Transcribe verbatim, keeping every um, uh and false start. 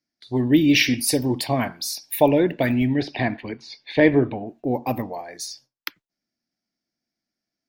were reissued several times, followed by numerous pamphlets, favourable or otherwise.